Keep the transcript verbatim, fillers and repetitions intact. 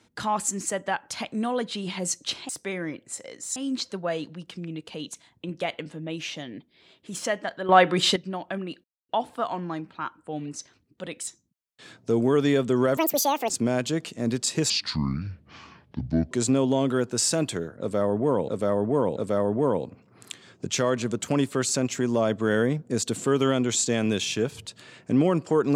Carson said that technology has changed experiences, changed the way we communicate and get information. He said that the library should not only offer online platforms, but ex- Though worthy of the reverence we share for its magic and its history, the book is no longer at the center of our world, of our world, of our world. The charge of a twenty-first century library is to further understand this shift, and more importantly,